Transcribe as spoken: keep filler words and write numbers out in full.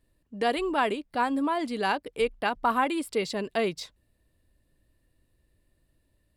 दरिङबाडी कान्धमाल जिलाक एकटा पहाड़ी स्टेशन अछि।